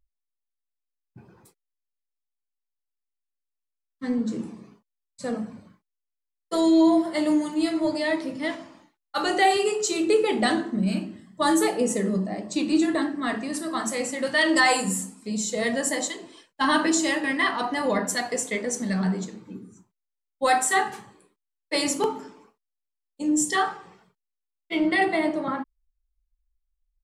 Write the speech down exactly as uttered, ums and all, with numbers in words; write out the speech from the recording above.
हाँ जी, चलो तो एल्यूमिनियम हो गया, ठीक है। अब बताइए कि चींटी के डंक में कौन सा एसिड होता है? चींटी जो डंक मारती है उसमें कौन सा एसिड होता है? And guys please share the session. कहाँ पे शेयर करना है? अपने व्हाट्सएप के स्टेटस में लगा दीजिए please. WhatsApp, Facebook, Insta, Tinder पे है तो वहां